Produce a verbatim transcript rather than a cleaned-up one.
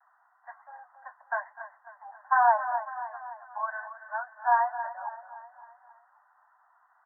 Borders roadside and open.